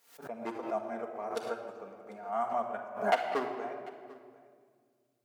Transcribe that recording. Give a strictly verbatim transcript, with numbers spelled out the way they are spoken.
கண்டிப்பாக தமிழில் பார்த்து ஃப்ரெண்ட்ஸ் சொல்லியிருப்பீங்க. ஆமாம் ஃப்ரெண்ட்ஸ், பேக் டு பேக்